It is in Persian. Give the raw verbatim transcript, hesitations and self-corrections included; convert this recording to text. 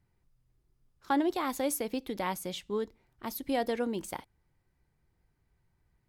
خانمی که عصای سفید تو دستش بود از تو پیاده رو میگذشت.